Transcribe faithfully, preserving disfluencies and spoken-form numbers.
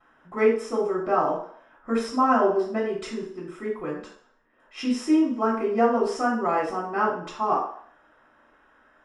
great silver bell. Her smile was many-toothed and frequent. She seemed like a yellow sunrise on mountain top.